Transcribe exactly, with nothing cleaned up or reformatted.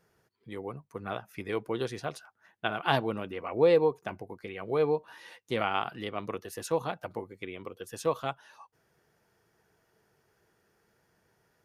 Y yo, bueno, pues nada, fideo, pollos y salsa. Nada ah, bueno, lleva huevo, que tampoco querían huevo, lleva llevan brotes de soja, tampoco querían brotes de soja.